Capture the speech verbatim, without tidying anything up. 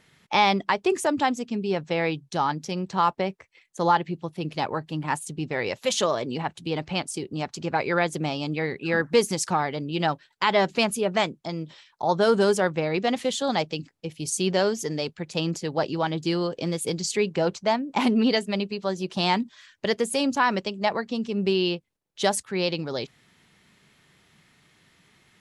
And I think sometimes it can be a very daunting topic. So a lot of people think networking has to be very official and you have to be in a pantsuit and you have to give out your resume and your, your business card and, you know, at a fancy event. And although those are very beneficial, and I think if you see those and they pertain to what you want to do in this industry, go to them and meet as many people as you can. But at the same time, I think networking can be just creating relationships.